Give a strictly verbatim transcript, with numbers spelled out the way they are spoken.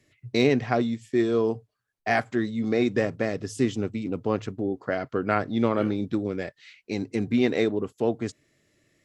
and how you feel after you made that bad decision of eating a bunch of bull crap or not, you know what I mean, doing that, and and being able to focus